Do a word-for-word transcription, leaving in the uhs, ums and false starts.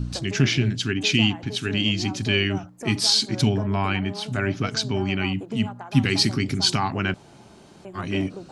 It's nutrition. It's really cheap. It's really easy to do. It's it's all online. It's very flexible. You know, you you, you basically can start whenever. Right here.